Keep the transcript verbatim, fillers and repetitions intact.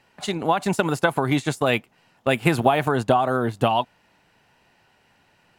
Watching, watching some of the stuff where he's just like, like his wife or his daughter or his dog